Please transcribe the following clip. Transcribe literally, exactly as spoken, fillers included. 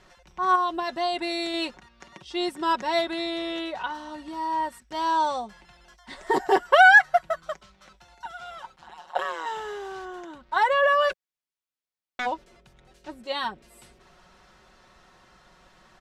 Oh, my baby. She's my baby. Oh, yes, Belle. I don't know what. Let's dance.